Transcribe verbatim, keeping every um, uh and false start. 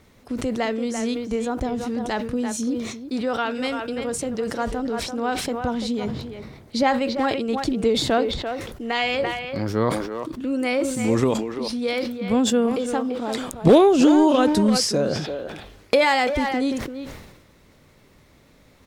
écouter de la musique, des interviews, de la poésie. Il y aura même une recette de gratin dauphinois faite par J N. J'ai avec moi une équipe de choc. Naël. Bonjour. Lounès. Bonjour. J N. Bonjour. Et Samouraï. Bonjour à tous. Et à la technique.